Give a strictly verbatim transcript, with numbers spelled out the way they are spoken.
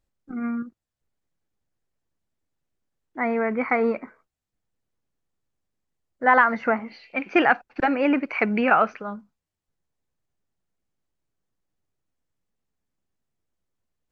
مم. ايوه دي حقيقة. لا لا مش وحش. انتي الافلام ايه اللي بتحبيها اصلا؟